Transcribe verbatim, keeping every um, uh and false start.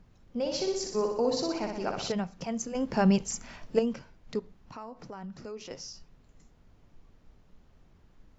Nations will also have the option of cancelling permits linked to power plant closures.